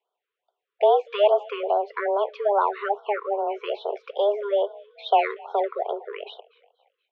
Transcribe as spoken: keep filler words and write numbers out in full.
These data standards are meant to allow healthcare organizations to easily share clinical information.